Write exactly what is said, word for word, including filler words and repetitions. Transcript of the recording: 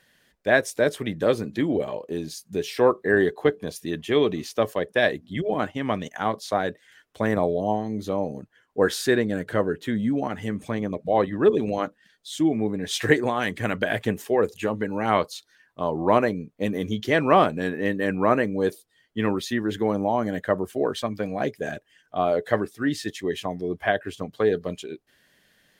That's that's what he doesn't do well, is the short area quickness, the agility, stuff like that. You want him on the outside playing a long zone or sitting in a cover two. You want him playing in the ball. You really want Sewell moving a straight line, kind of back and forth, jumping routes, uh, running, and, and he can run and, and and running with, you know, receivers going long in a cover four, something like that, uh, a cover three situation, although the Packers don't play a bunch of